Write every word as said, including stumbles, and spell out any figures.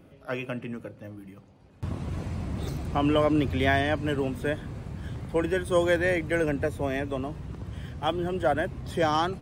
आगे कंटिन्यू करते हैं वीडियो। हम लोग अब निकले आए हैं अपने रूम से, थोड़ी देर सो गए थे, एक डेढ़ घंटा सोए हैं दोनों। अब हम जा रहे हैं थ्यान